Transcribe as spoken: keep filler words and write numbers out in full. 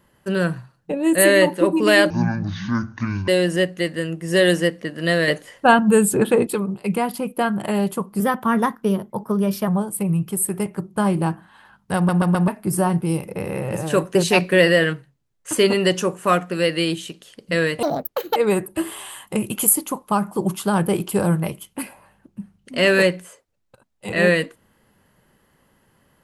Evet, senin Evet, okul okul hayatını hayatını bu şekilde. özetledin. Güzel özetledin, evet. ben de Zühreciğim gerçekten e, çok güzel parlak bir okul yaşamı, seninkisi de gıptayla bak güzel bir e, Çok dönem. teşekkür ederim. Senin de çok farklı ve değişik. Evet. Evet. E, ikisi çok farklı uçlarda iki örnek. Değil mi? Evet. Evet. Evet.